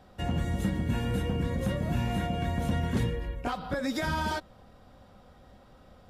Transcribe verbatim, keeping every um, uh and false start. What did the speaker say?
Τα παιδιά